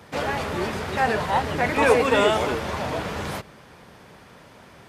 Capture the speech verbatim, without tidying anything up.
Cara, pega você.